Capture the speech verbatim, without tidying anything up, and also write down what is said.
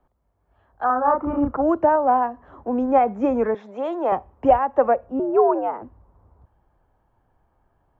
Она перепутала. У меня день рождения пятого июня.